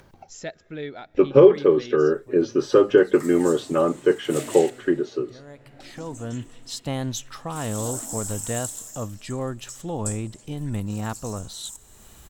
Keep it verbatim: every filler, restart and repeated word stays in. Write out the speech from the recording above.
Set blue at the Poe Toaster is the subject of numerous non-fiction occult treatises. Derek Chauvin stands trial for the death of George Floyd in Minneapolis.